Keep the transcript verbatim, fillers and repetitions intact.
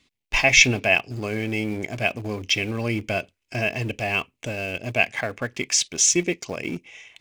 passion about learning about the world generally, but uh, and about the about chiropractic specifically.